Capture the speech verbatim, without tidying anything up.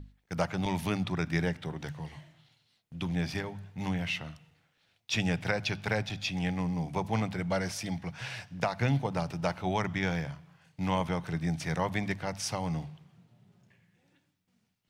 Că dacă nu-l vântură directorul de acolo. Dumnezeu nu e așa. Cine trece, trece, cine nu, nu. Vă pun o întrebare simplă. Dacă, încă o dată, dacă orbii ăia nu aveau credință, erau vindecați sau nu?